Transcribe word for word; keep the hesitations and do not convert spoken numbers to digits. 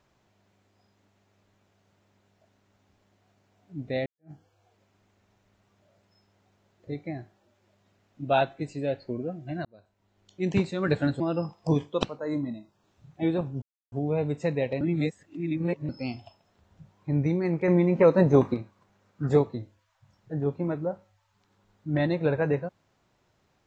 Bed, ठीक है, बात की चीज़ें छोड़ दो, है ना, बस इन तीन चीज़ों में डिफरेंस होगा। तो तो पता ही मैंने अभी जो हु है विच है दैट है होते हैं हिंदी में, इनके मीनिंग क्या होते हैं, जो की, जो की जो की मतलब मैंने एक लड़का देखा